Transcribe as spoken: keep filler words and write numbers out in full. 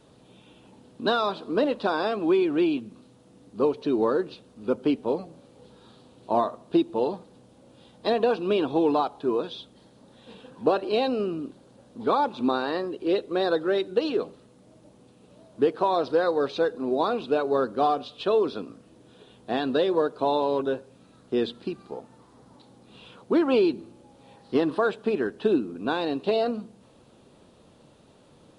Now, many times we read those two words, the people, or people, and it doesn't mean a whole lot to us. But in God's mind, it meant a great deal, because there were certain ones that were God's chosen, and they were called His people. We read in First Peter two, nine and ten,